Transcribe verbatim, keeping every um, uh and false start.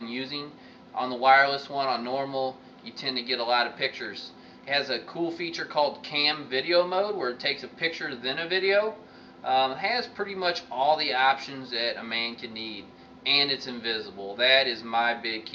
using. On the wireless one, on normal, you tend to get a lot of pictures. It has a cool feature called cam video mode where it takes a picture then a video. Um, it has pretty much all the options that a man can need, and it's invisible. That is my big key.